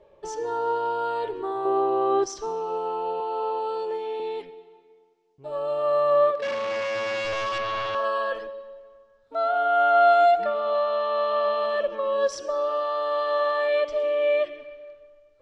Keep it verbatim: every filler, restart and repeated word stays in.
Lord most holy, O God, O God most mighty.